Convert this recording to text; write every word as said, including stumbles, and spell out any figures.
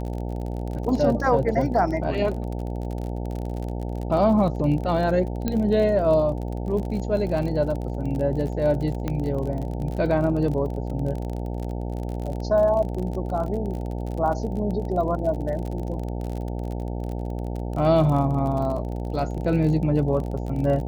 तुम अच्छा सुनते अच्छा हो कि अच्छा। नहीं गाने अरे कोई? यार, हाँ हाँ सुनता हूँ यार। एक्चुअली मुझे स्लो पिच वाले गाने ज़्यादा पसंद है, जैसे अरिजीत सिंह जी हो गए, इनका गाना मुझे बहुत पसंद है। अच्छा यार, तुम तो काफी क्लासिक म्यूजिक लवर लग रहे हो तुम तो। हाँ हाँ हाँ, क्लासिकल म्यूजिक मुझे बहुत पसंद है।